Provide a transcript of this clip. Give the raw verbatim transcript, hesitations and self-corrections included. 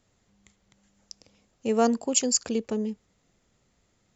иван кучин с клипами